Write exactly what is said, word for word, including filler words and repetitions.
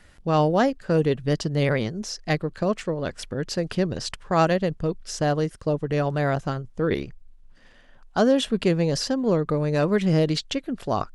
While white-coated veterinarians, agricultural experts, and chemists prodded and poked Sally's Cloverdale Marathon three. Others were giving a similar going over to Hetty's chicken flock.